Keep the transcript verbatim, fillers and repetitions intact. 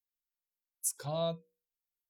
使